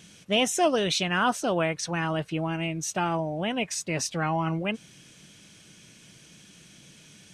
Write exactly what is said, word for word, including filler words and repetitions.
This solution also works well if you want to install a Linux distro on Windows.